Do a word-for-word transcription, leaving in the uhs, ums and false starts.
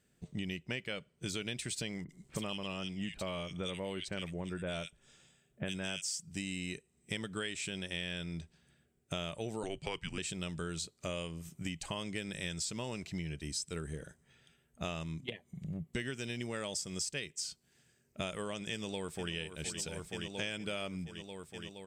unique makeup is an interesting phenomenon in Utah that I've always kind of wondered at, and that's the immigration and uh, overall population numbers of the Tongan and Samoan communities that are here. Um, yeah. Bigger than anywhere else in the States. Uh, or on in the lower forty-eight, I should say. And um, in the lower forty-eight.